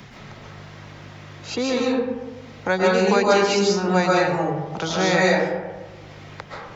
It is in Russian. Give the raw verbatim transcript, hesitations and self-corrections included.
фильм про великую отечественную войну ржев